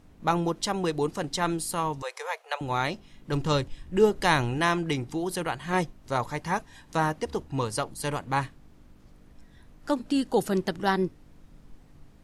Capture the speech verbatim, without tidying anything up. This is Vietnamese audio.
bằng một trăm mười bốn phần trăm so với kế hoạch năm ngoái, đồng thời đưa cảng Nam Đình Vũ giai đoạn hai vào khai thác và tiếp tục mở rộng giai đoạn ba. Công ty cổ phần tập đoàn